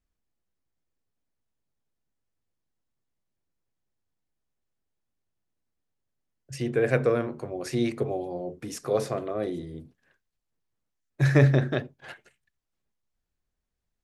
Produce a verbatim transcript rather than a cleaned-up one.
Sí, te deja todo en- como, sí, como viscoso, ¿no? Y